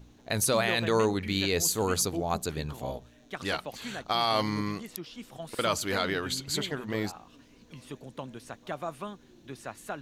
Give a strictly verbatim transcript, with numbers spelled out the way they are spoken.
And so Andor would be a source of lots of info. Yeah. Um, what else do we have here? We're searching for maybe